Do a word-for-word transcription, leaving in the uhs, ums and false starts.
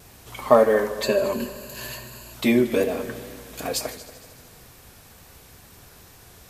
harder to um, do, but um, I just like it.